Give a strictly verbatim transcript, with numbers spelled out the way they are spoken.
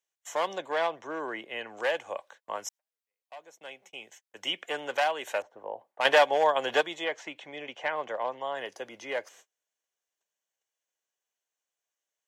From the Ground Brewery in Red Hook on August nineteenth, the Deep in the Valley Festival. Find out more on the W G X C community calendar online at W G X.